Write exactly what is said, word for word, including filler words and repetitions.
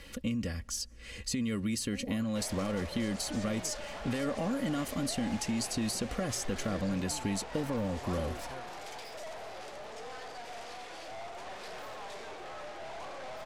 index. Senior research analyst Wouter Geerts writes, there are enough uncertainties to suppress the travel industry's overall growth.